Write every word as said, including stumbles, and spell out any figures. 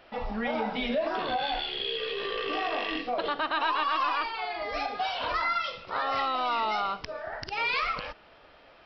Three and D, listen. Yeah. Sorry.